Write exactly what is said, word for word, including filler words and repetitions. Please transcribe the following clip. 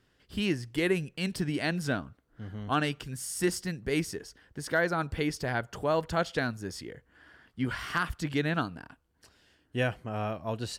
He is getting into the end zone mm-hmm. on a consistent basis. This guy's on pace to have twelve touchdowns this year. You have to get in on that. Yeah, uh, I'll just